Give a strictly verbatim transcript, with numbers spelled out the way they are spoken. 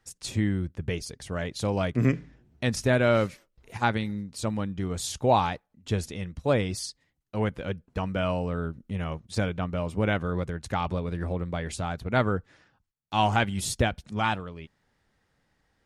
to the basics, right? So like mm-hmm. instead of having someone do a squat just in place with a dumbbell or, you know, set of dumbbells, whatever, whether it's goblet, whether you're holding by your sides, whatever, I'll have you step laterally.